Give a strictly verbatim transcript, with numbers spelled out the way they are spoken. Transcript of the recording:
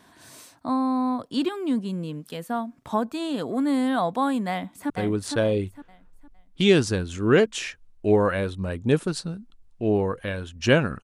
어, 이육육이 님께서 버디 오늘 어버이날 They would say he is as rich or as magnificent or as generous